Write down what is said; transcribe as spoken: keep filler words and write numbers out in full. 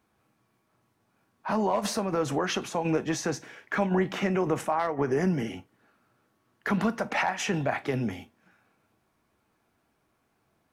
I love some of those worship songs that just says, come rekindle the fire within me. Come put the passion back in me.